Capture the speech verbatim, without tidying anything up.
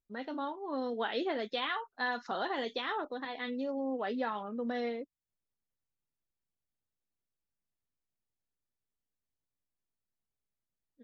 mấy cái món ờ, quẩy hay là cháo, à, phở hay là cháo là tôi hay ăn với quẩy giòn lắm, tôi mê.